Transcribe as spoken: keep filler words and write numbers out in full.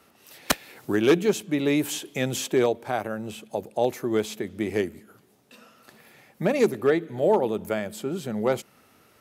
Religious beliefs instill patterns of altruistic behavior. Many of the great moral advances in Western